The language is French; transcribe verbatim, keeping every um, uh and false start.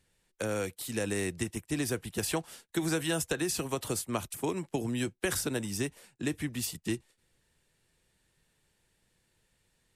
euh, qu'il allait détecter les applications que vous aviez installées sur votre smartphone pour mieux personnaliser les publicités